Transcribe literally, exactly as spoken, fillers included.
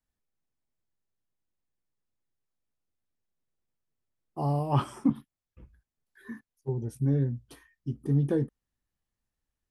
ああ、そうですね。行ってみたい